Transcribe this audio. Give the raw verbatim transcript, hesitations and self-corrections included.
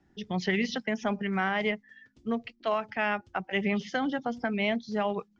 com o serviço de atenção primária no que toca à prevenção de afastamentos e ao